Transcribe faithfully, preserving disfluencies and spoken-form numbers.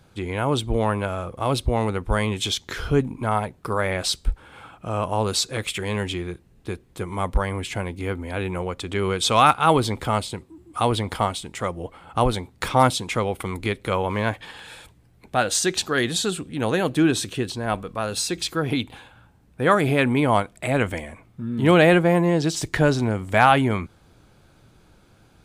Dude, I was born. Uh, I was born with a brain that just could not grasp uh, all this extra energy that, that that my brain was trying to give me. I didn't know what to do with it. So I, I was in constant. I was in constant trouble. I was in constant trouble from the get go. I mean, I, by the sixth grade, this is you know they don't do this to kids now, but by the sixth grade, they already had me on Ativan. Mm. You know what Ativan is? It's the cousin of Valium.